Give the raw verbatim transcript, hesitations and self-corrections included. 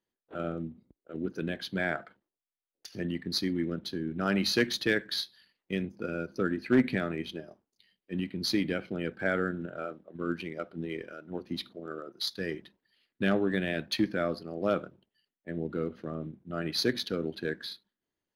um, uh, with the next map. And you can see we went to ninety-six ticks in the thirty-three counties now. And you can see definitely a pattern uh, emerging up in the uh, northeast corner of the state. Now we're going to add two thousand eleven, and we'll go from ninety-six total ticks